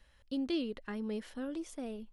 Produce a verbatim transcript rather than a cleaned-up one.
Indeed, I may fairly say